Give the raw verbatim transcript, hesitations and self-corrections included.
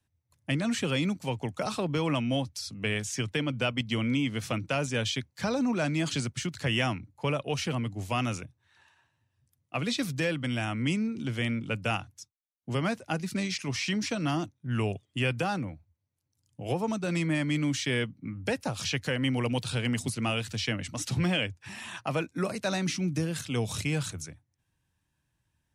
העניין הוא שראינו כבר כל כך הרבה עולמות בסרטי מדע בדיוני ופנטזיה, שקל לנו להניח שזה פשוט קיים, כל העושר המגוון הזה. אבל יש הבדל בין להאמין לבין לדעת. ובאמת, עד לפני שלושים שנה לא ידענו. רוב המדענים האמינו שבטח שקיימים עולמות אחרים מחוץ למערכת השמש, מה זאת אומרת? אבל לא הייתה להם שום דרך להוכיח את זה.